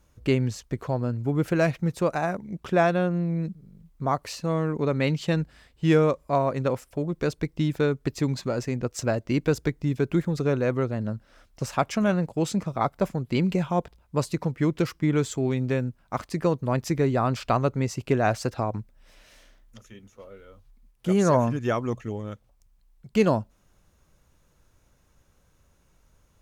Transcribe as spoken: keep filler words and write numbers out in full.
Games bekommen, wo wir vielleicht mit so einem kleinen Maxl oder Männchen hier äh, in der Vogelperspektive beziehungsweise in der zwei D-Perspektive durch unsere Level rennen. Das hat schon einen großen Charakter von dem gehabt, was die Computerspiele so in den achtziger und neunziger Jahren standardmäßig geleistet haben. Auf jeden Fall, ja. Gab genau. Sehr viele Diablo-Klone. Genau.